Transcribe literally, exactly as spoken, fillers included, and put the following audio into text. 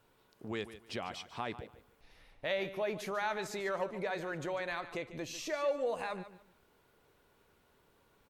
with Josh Heupel. Hey, Clay Travis here. Hope you guys are enjoying Outkick. The show will have